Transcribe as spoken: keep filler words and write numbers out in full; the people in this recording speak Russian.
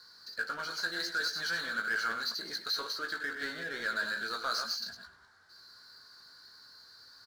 Это может содействовать снижению напряженности и способствовать укреплению региональной безопасности.